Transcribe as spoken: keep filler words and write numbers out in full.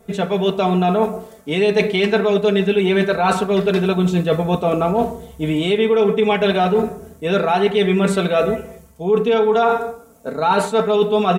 చెప్పబోతా ఉన్నాను. ఏదైతే కేంద్ర ప్రభుత్వ నిధులు, ఏవైతే రాష్ట్ర ప్రభుత్వ నిధుల గురించి నేను చెప్పబోతా ఉన్నామో ఇవి ఏవి కూడా ఉట్టి మాటలు కాదు, ఏదో రాజకీయ విమర్శలు కాదు. పూర్తిగా కూడా రాష్ట్ర ప్రభుత్వం